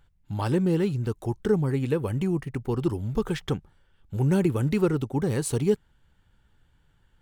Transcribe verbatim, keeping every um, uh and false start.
மலை மேல இந்த கொட்டுற மழையில வண்டி ஓட்டிட்டு போறது ரொம்ப கஷ்டம். முன்னாடி வண்டி வர்றது கூட சரியா